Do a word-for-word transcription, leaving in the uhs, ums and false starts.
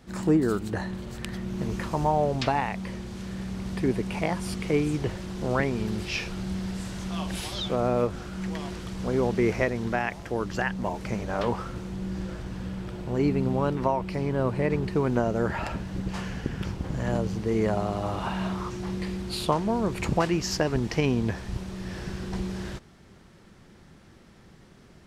cleared and come on back to the Cascade Range. So we will be heading back towards that volcano, leaving one volcano, heading to another, as the uh, summer of twenty seventeen